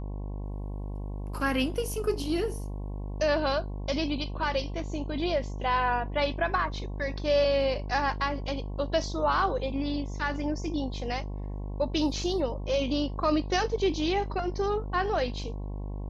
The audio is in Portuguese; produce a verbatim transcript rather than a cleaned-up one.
quarenta e cinco dias? Aham, uhum. Ele vive quarenta e cinco dias pra, pra ir pro abate, porque a, a, a, o pessoal, eles fazem o seguinte, né? O pintinho, ele come tanto de dia quanto à noite.